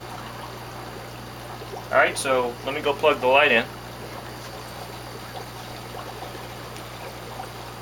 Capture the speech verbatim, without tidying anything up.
Alright, so let me go plug the light in.